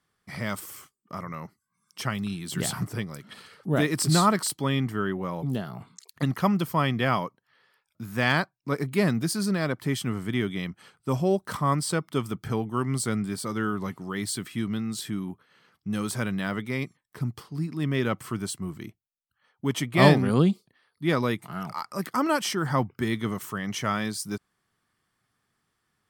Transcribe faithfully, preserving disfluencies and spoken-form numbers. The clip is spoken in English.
half, I don't know, Chinese or yeah. something. Like, right. It's, it's not explained very well. No. And come to find out that, like, again, this is an adaptation of a video game. The whole concept of the pilgrims and this other like race of humans who knows how to navigate, completely made up for this movie. Which again, oh really? Yeah, like, wow. I, like I'm not sure how big of a franchise this.